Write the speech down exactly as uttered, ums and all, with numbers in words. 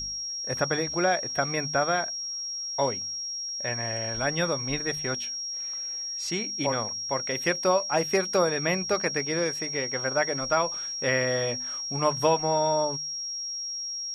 Esta película está ambientada hoy, en el año dos mil dieciocho. Sí y Por, no. Porque hay ciertos hay ciertos elementos que te quiero decir que, que es verdad que he notado eh, unos domos